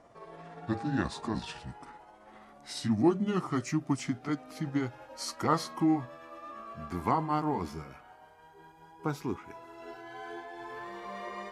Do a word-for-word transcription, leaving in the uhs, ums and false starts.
Это я, сказочник. Сегодня хочу почитать тебе сказку «Два мороза». Послушай.